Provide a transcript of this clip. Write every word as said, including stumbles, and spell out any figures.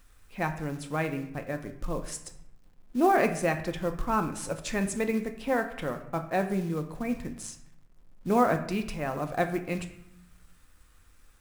Catherine's writing by every post, nor exacted her promise of transmitting the character of every new acquaintance, nor a detail of every int-